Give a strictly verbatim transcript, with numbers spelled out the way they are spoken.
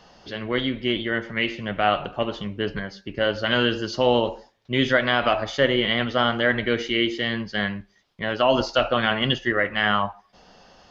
and where you get your information about the publishing business, because I know there's this whole news right now about Hachette and Amazon, their negotiations, and you know there's all this stuff going on in the industry right now.